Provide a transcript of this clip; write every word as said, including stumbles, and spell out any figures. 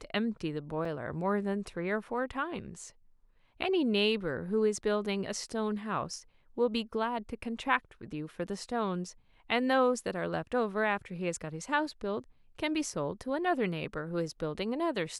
to empty the boiler more than three or four times. Any neighbor who is building a stone house will be glad to contract with you for the stones, and those that are left over after he has got his house built can be sold to another neighbor who is building another stone